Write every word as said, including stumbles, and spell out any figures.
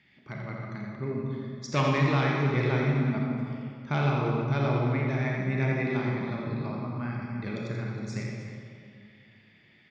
ผัดวันประกันพรุ่ง strong deadline คือ deadline นี่เหมือนแบบถ้าเราถ้าเราไม่ได้ไม่ได้ deadline เนี่ยเราเดือดร้อนมากๆอะเดี๋ยวเราจะทำจนเสร็จ